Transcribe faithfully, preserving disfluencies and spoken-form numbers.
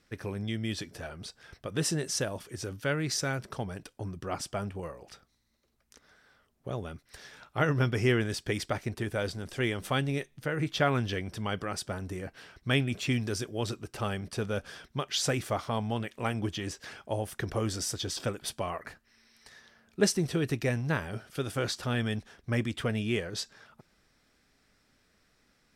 in new music terms, but this in itself is a very sad comment on the brass band world. Well then, I remember hearing this piece back in two thousand three and finding it very challenging to my brass band ear, mainly tuned as it was at the time to the much safer harmonic languages of composers such as Philip Sparke. Listening to it again now, for the first time in maybe twenty years,